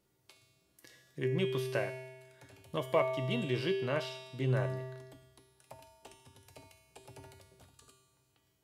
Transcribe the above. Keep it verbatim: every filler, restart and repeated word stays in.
Readme пустая. Но в папке bin лежит наш бинарник.